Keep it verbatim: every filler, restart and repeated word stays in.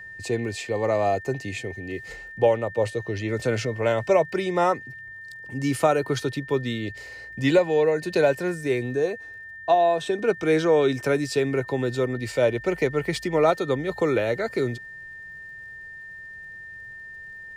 dicembre ci lavorava tantissimo, quindi buono, a posto così, non c'è nessun problema. Però prima di fare questo tipo di, di lavoro in tutte le altre aziende ho sempre preso il tre dicembre come giorno di ferie. Perché? Perché stimolato da un mio collega che un